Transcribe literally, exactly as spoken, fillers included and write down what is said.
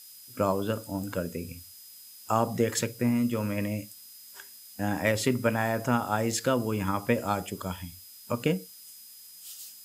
Browser on कर देंगे। आप देख सकते हैं जो मैंने एसिड बनाया था आइस का वो यहाँ पे आ चुका है। ओके,